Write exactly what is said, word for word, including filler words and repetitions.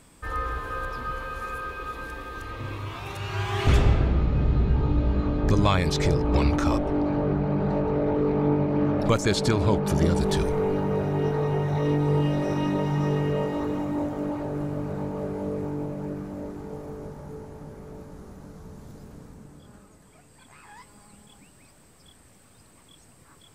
The lions killed one cub, but there's still hope for the other two.